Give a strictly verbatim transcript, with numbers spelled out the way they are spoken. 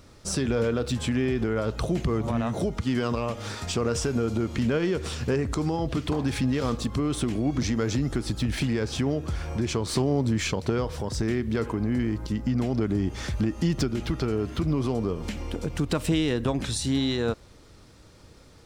C'est l'intitulé de la troupe, voilà. du groupe qui viendra sur la scène de Pineuil. Et comment peut-on définir un petit peu ce groupe ? J'imagine que c'est une filiation des chansons du chanteur français bien connu et qui inonde les, les hits de toutes, toutes nos ondes. Tout à fait. Donc si... Euh...